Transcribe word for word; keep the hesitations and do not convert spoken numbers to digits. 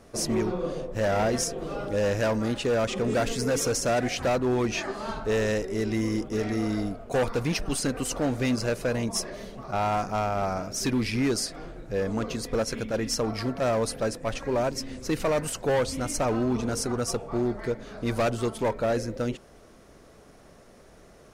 mil reais, é, realmente eu acho que é um gasto desnecessário. O Estado hoje é, ele, ele corta vinte por cento dos convênios referentes a, a cirurgias é, mantidos pela Secretaria de Saúde junto a hospitais particulares, sem falar dos cortes na saúde, na segurança pública, em vários outros locais. Então a gente